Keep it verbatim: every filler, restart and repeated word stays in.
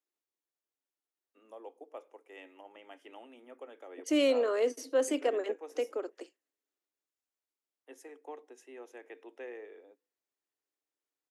No lo ocupas, porque no me imagino un niño con el cabello Sí, no, pintado. es Simplemente, pues, básicamente es corte. es el corte, sí, o sea, que tú te